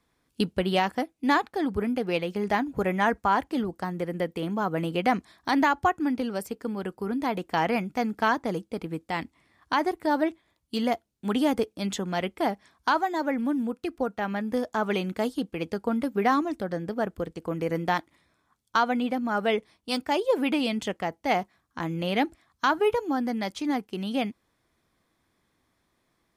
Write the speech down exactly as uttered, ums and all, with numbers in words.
இப்படியாக நாட்கள் உருண்ட வேளையில்தான் ஒரு நாள் பார்க்கில் உட்கார்ந்திருந்த தேம்பாவணியிடம் அந்த அபார்ட்மெண்டில் வசிக்கும் ஒரு குறுந்தாடிக்காரன் தன் காதலை தெரிவித்தான். அதற்கு அவள் இல்ல முடியாது என்று மறுக்க அவன் அவள் முன் முட்டி போட்டு அமர்ந்து அவளின் கையை பிடித்துக்கொண்டு விடாமல் தொடர்ந்து வற்புறுத்தி கொண்டிருந்தான். அவனிடம் அவள் என் கையை விடு என்று கத்த, அந்நேரம் அவ்விடம் வந்த நச்சினார்க்கினியன்